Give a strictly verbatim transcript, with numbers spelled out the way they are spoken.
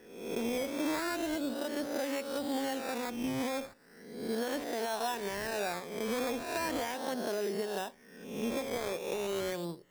proyectos muy alternativos, no les pegaba nada. En la historia, cuenta la leyenda, dice que eh,